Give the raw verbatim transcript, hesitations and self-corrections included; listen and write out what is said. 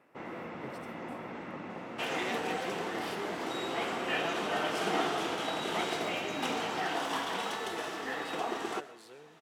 Zoom.